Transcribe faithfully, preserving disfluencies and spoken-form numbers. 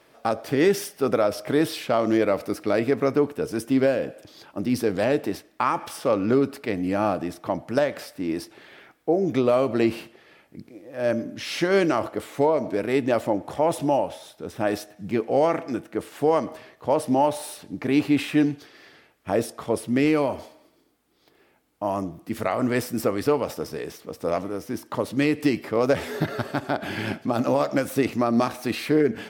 Atheist oder als Christ schauen wir auf das gleiche Produkt, das ist die Welt. Und diese Welt ist absolut genial, die ist komplex, die ist unglaublich ähm, schön auch geformt. Wir reden ja vom Kosmos, das heißt geordnet, geformt. Kosmos im Griechischen heißt Kosmeo. Und die Frauen wissen sowieso, was das ist. Was das, das ist Kosmetik, oder? Man ordnet sich, man macht sich schön.